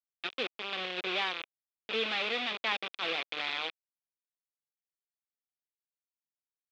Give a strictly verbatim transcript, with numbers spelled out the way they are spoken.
แล้วผิดเป็นมันหรือยังดีไหมเรื่องนั้นกลายเป็นข่าวใหญ่ไปแล้ว